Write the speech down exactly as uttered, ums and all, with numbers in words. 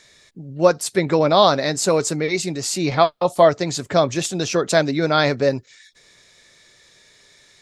what's been going on. And so it's amazing to see how far things have come just in the short time that you and I have been